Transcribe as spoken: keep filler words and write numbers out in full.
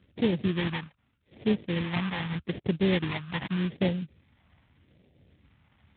Too, he waited, ruefully wondering at the stability of this new thing.